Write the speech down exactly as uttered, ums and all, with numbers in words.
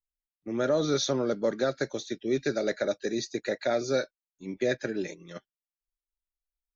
Numerose sono le borgate costituite dalle caratteristiche case in pietra e legno.